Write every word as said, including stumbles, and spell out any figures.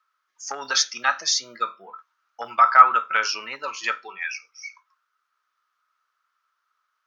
Fou destinat a Singapur, on va caure presoner dels japonesos.